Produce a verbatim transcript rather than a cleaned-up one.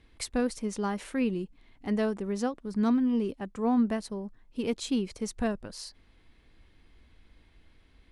exposed his life freely, and though the result was nominally a drawn battle, he achieved his purpose.